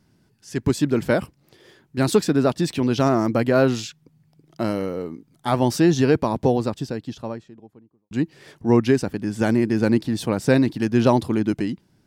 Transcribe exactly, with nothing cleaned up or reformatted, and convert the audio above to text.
c'est possible de le faire. Bien sûr que c'est des artistes qui ont déjà un bagage euh, avancé, je dirais, par rapport aux artistes avec qui je travaille chez Hydrophonic aujourd'hui. Roger, ça fait des années et des années qu'il est sur la scène et qu'il est déjà entre les deux pays.